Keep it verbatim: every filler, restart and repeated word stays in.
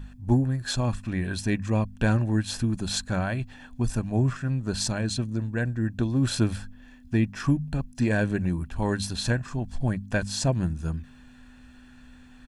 booming softly as they dropped downwards through the sky, with a motion the size of them rendered delusive. They trooped up the avenue towards the central point that summoned them.